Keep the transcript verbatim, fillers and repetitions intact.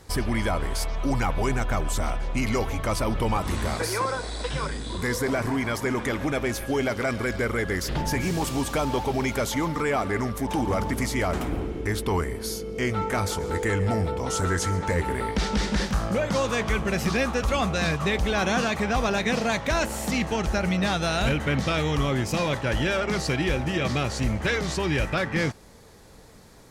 Seguridades, una buena causa y lógicas automáticas. Señoras, señores. Desde las ruinas de lo que alguna vez fue la gran red de redes, seguimos buscando comunicación real en un futuro artificial. Esto es, en caso de que el mundo se desintegre. Luego de que el presidente Trump declarara que daba la guerra casi por terminada, el Pentágono avisaba que ayer sería el día más intenso de ataques